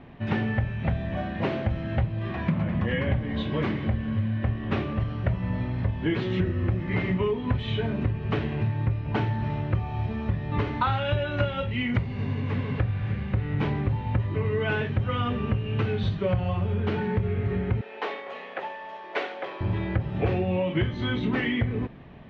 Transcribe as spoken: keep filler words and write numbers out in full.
I can't explain this true emotion. I love you right from the start. Oh, this is real.